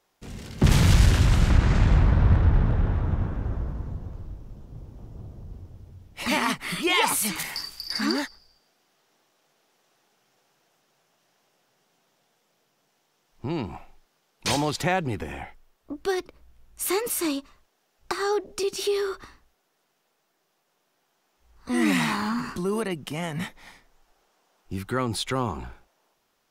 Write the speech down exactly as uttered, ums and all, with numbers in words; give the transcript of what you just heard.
Yes! Huh? Hmm. Almost had me there. But, Sensei, how did you... Blew it again. You've grown strong.